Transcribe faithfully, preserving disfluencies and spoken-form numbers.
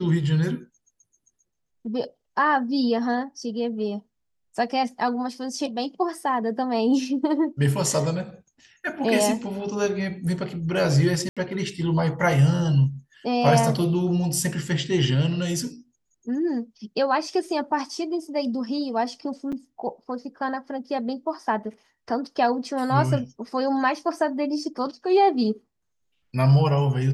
do Rio de Janeiro? Vi- Ah, vi, aham, cheguei a ver. Só que as- algumas coisas achei bem forçada também. Meio forçada, né? É porque esse É, povo todo vem, vem para aqui pro Brasil, é sempre aquele estilo mais praiano. Parece que tá é. todo mundo sempre festejando, não é isso? Hum, eu acho que assim, a partir desse daí do Rio, eu acho que o filme ficou- foi ficando a franquia bem forçada. Tanto que a última, Foi. nossa, foi o mais forçado deles de todos que eu já vi. Na moral, velho,